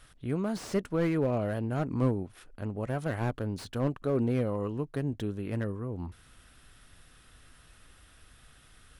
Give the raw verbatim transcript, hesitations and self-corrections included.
You must sit where you are and not move, and whatever happens, don't go near or look into the inner room.